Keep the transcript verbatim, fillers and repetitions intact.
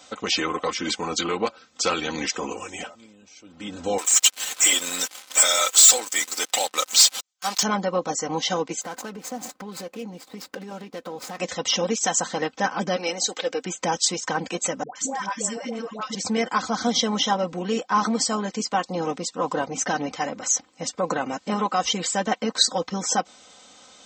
საქმეში ევროკავშირის მონაწილეობა ძალიან მნიშვნელოვანია. ამ თანამდებობაზე მუშაობის დაწყებისას ბუზეკი მისთვის პრიორიტეტულ საკითხებს შორის ასახელებდა ადამიანის უფლებების დაცვის განმტკიცებას და ასევე ევროკავშირის მიერ ახლახან შემუშავებული აღმოსავლეთის პარტნიორობის პროგრამის განვითარებას. ეს პროგრამა ევროკავშირსა და ექვს ყოფილ